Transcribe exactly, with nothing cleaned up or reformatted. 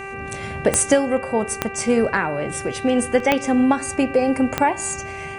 but still records for two hours, which means the data must be being compressed.